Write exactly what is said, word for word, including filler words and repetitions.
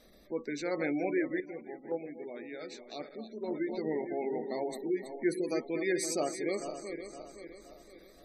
Protejarea memoriei victimelor pogromului de la Iași, a tuturor victimelor Holocaustului, este o datorie sacră